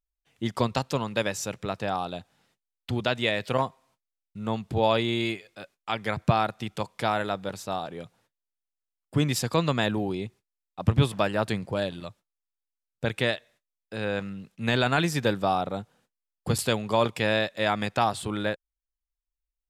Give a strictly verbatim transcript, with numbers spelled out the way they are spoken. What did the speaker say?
il contatto non deve essere plateale. Tu da dietro non puoi eh, aggrapparti, toccare l'avversario. Quindi secondo me lui ha proprio sbagliato in quello, perché ehm, nell'analisi del V A R questo è un gol che è a metà sulle